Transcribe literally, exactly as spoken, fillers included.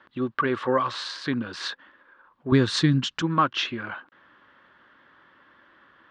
you'll pray for us sinners. We have sinned too much here.